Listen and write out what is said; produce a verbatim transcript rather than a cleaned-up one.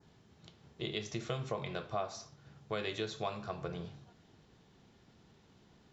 it is different from in the past where they just one company